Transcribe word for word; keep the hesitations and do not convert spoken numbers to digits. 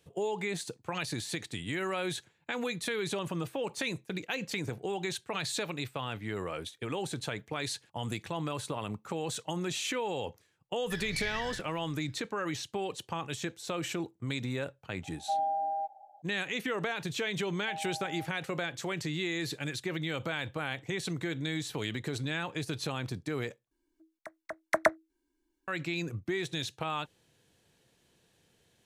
August, price is sixty euros. And week two is on from the fourteenth to the eighteenth of August, price seventy-five euros. It will also take place on the Clonmel Slalom course on the shore. All the details are on the Tipperary Sports Partnership social media pages. Now, if you're about to change your mattress that you've had for about twenty years and it's giving you a bad back, here's some good news for you, because now is the time to do it. Carrigain Business Park.